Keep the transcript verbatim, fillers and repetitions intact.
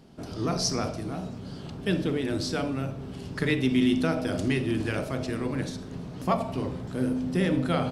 La Slatina, pentru mine înseamnă credibilitatea mediului de afaceri românesc. Faptul că T M K